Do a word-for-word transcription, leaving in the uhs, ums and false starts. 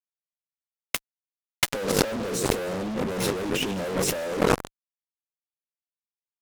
The sun has gone, and was raging outside.